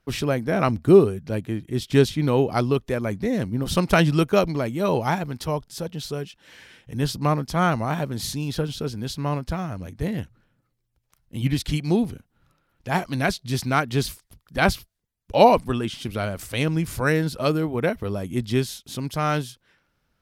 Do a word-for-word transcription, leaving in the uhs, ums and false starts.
shit like that, I'm good. Like, it, it's just, you know, I looked at like, damn, you know, sometimes you look up and be like, yo, I haven't talked to such and such in this amount of time. Or I haven't seen such and such in this amount of time. Like, damn. And you just keep moving. That, I mean, that's just not just, that's all relationships I have, family, friends, other, whatever. Like, it just, sometimes